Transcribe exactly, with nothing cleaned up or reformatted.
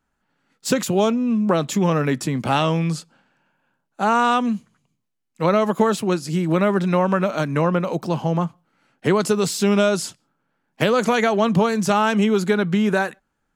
six one, around two hundred eighteen pounds. Um, went over, of course, was he went over to Norman, uh, Norman, Oklahoma. He went to the Sooners. He looked like at one point in time he was going to be that